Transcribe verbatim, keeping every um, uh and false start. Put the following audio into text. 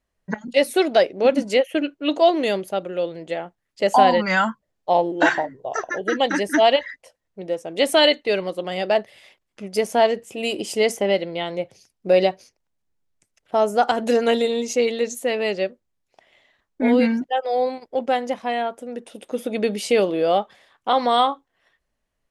Cesur da. Bu arada cesurluk olmuyor mu sabırlı olunca? Cesaret. Olmuyor. Allah Allah. O zaman cesaret mi desem? Cesaret diyorum o zaman ya. Ben cesaretli işleri severim yani. Böyle fazla adrenalinli şeyleri severim. Hı O hı. yüzden o, o bence hayatın bir tutkusu gibi bir şey oluyor. Ama